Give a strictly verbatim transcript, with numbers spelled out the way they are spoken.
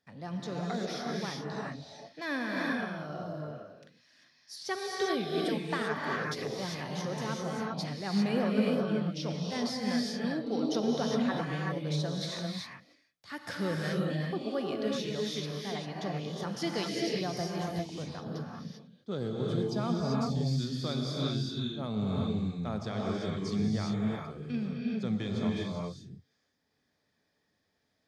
产量就有二十万吨。那相对于就大国的产量来说，加蓬产量没有那么严重，但是呢，如果中断了它的原油的生产，它可能会不会也对石油市场带来严重的影响？这个也是要在继续讨论当中。对，我觉得加蓬其实算是让大家有点惊讶的正面消息。